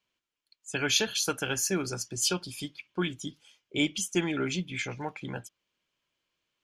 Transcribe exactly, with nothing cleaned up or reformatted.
Ses recherches s'intéressaient aux aspects scientifiques, politiques et épistémologiques du changement climatique.